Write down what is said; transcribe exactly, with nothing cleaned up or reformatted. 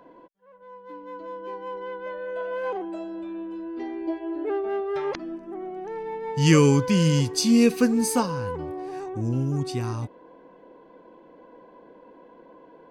有地皆分散，无家